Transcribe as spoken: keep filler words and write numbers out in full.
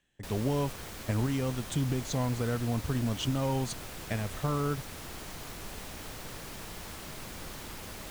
The Wolf and Rio, the two big songs that everyone pretty much knows and have heard.